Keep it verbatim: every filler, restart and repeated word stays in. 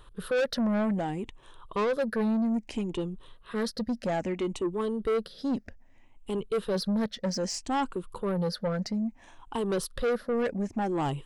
Before tomorrow night, all the grain in the kingdom has to be gathered into one big heap, and if as much as a stalk of corn is wanting, I must pay for it with my life.